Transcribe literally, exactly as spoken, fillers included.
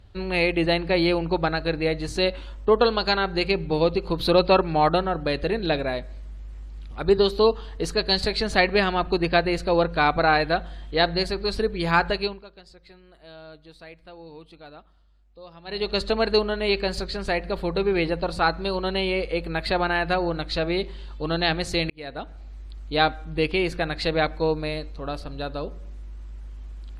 Design का ये उनको बना कर दिया है, जिससे टोटल मकान आप देखें बहुत ही खूबसूरत और मॉडर्न और बेहतरीन लग रहा है। अभी दोस्तों इसका कंस्ट्रक्शन साइड पे हम आपको दिखाते हैं इसका वर्क कहाँ पर आया था। ये आप देख सकते हो सिर्फ यहाँ तक ही उनका कंस्ट्रक्शन जो साइट था वो हो चुका था। तो हमारे जो कस्टमर थे उन्होंने ये कंस्ट्रक्शन साइट का फोटो भी भेजा था और साथ में उन्होंने ये एक नक्शा बनाया था, वो नक्शा भी उन्होंने हमें सेंड किया था। ये आप देखिए, इसका नक्शा भी आपको मैं थोड़ा समझाता हूँ।